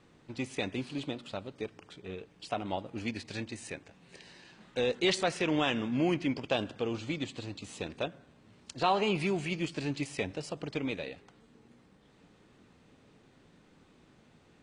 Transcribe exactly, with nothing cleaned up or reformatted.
trezentos e sessenta. Infelizmente gostava de ter, porque uh, está na moda, os vídeos trezentos e sessenta. Uh, este vai ser um ano muito importante para os vídeos trezentos e sessenta. Já alguém viu vídeos trezentos e sessenta? Só para ter uma ideia.